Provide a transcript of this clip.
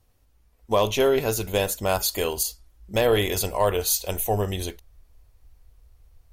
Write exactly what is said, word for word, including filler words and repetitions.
While Jerry has advanced math skills, Mary is an artist and former music teacher.